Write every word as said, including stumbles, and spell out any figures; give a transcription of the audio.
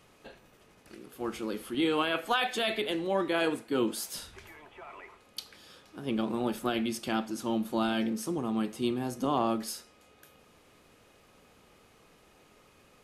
Unfortunately for you, I have Flak Jacket and more guy with Ghost. I think the only flag he's capped is home flag, and someone on my team has dogs.